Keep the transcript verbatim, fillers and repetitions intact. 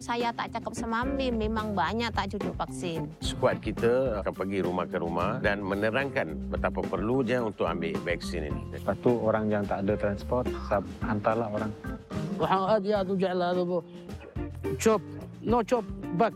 Saya tak cakap semambi, memang banyak tak cucuk vaksin. Skuad kita akan pergi rumah ke rumah dan menerangkan betapa perlunya untuk ambil vaksin ini. Lepas tu orang yang tak ada transport, hantarlah orang. Waxaan aad iyo aad u jeclaado chop no chop back